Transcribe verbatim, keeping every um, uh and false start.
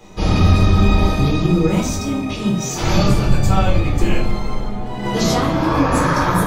May you rest in peace. Now's not the time to be dead. The Shadow Vincent has